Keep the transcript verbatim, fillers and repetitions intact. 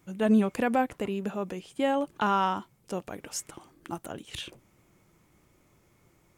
daného kraba, který ho by chtěl a to pak dostal na talíř.